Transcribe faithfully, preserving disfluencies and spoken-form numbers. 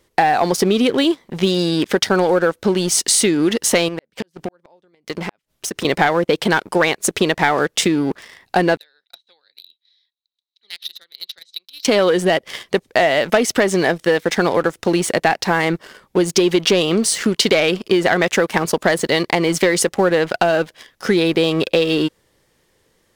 Uh, almost immediately, the Fraternal Order of Police sued, saying that because the Board of Aldermen didn't have subpoena power, they cannot grant subpoena power to another authority. And actually, sort of an interesting detail is that the uh, vice president of the Fraternal Order of Police at that time was David James, who today is our Metro Council president and is very supportive of creating a